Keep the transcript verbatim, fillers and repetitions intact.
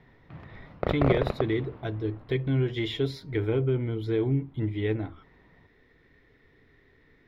Klinger studied at the Technologisches Gewerbemuseum in Vienna.